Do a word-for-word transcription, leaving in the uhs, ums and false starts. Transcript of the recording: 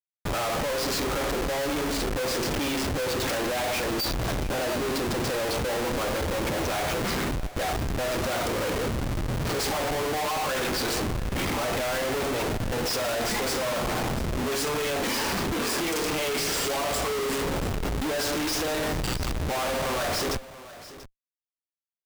uh, process encrypted volumes, to process keys, to process transactions, and I've moved into Tails for all of my Bitcoin transactions. Yeah, that's exactly what I do. It's my portable operating system. My guy with me. It's, uh, it's just a resilient, steel case, waterproof, U S B stick, bought it for like six